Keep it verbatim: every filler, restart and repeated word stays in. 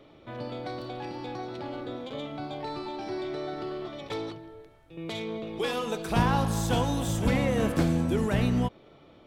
Well, the clouds so swift, the rain